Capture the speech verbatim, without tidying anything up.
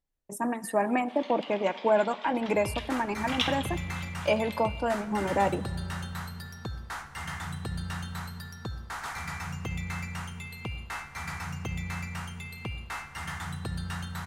mensualmente porque de acuerdo al ingreso que maneja la empresa es el costo de mis honorarios.